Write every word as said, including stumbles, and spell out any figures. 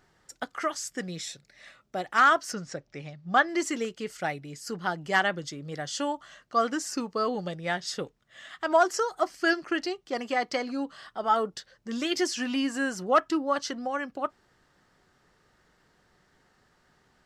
Across the nation पर आप सुन सकते हैं मंडे से लेके फ्राइडे सुबह ग्यारह बजे मेरा show called the super वुमनिया show. I'm also a film critic, यानी कि I tell you about the latest releases, what to watch and more important